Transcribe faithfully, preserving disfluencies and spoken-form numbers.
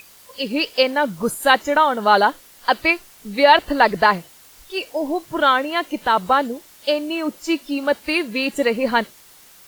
ਇਹ ਇੰਨਾ ਗੁੱਸਾ ਚੜ੍ਹਾਉਣ ਵਾਲਾ ਅਤੇ ਵਿਅਰਥ ਲੱਗਦਾ ਹੈ ਕੀ ਉਹ ਪੁਰਾਣੀਆਂ ਕਿਤਾਬਾਂ ਨੂੰ ਇੰਨੀ ਉੱਚੀ ਕੀਮਤ 'ਤੇ ਵੇਚ ਰਹੇ ਹਨ।